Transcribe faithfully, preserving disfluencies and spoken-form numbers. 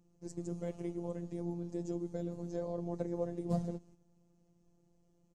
इसकी जो बैटरी की वारंटी है वो मिलती है जो भी पहले हो जाए। और मोटर की वारंटी की बात करें